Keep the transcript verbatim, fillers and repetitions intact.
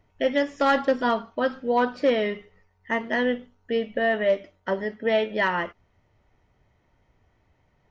Many soldiers of World War Two have never been buried in the graveyard.